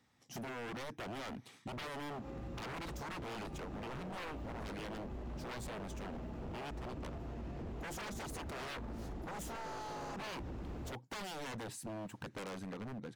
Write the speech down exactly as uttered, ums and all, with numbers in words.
주도를 했다면 이번에는 아무래도 둘을 보여줬죠. 우리가 한 명으로 가기에는 중앙 싸움에서 좀 밋밋하니까 고수할 수 있을까요? 고수를 적당히 해야 됐으면 좋겠다라는 생각은 합니다.